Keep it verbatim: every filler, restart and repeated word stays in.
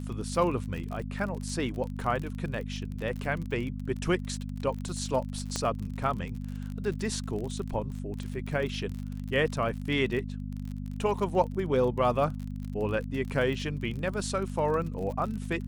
for the soul of me, I cannot see what kind of connection there can be betwixt Doctor Slop's sudden coming and a discourse upon fortification, yet I feared it. Talk of what we will, brother, or let the occasion be never so foreign or unfit